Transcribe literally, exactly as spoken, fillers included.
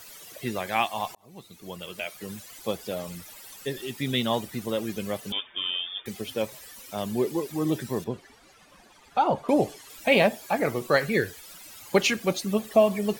he's like, I, I wasn't the one that was after him. But um, if, if you mean all the people that we've been roughing looking for stuff, um, we're, we're we're looking for a book. Oh, cool. Hey, I, I got a book right here. What's your What's the book called you're looking